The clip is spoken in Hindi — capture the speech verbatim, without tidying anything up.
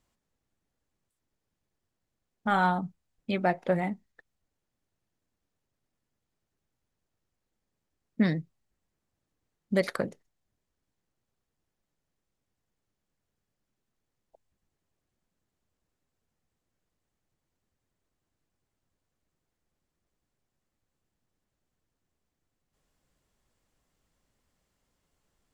हाँ, ये बात तो है। हम्म। बिल्कुल।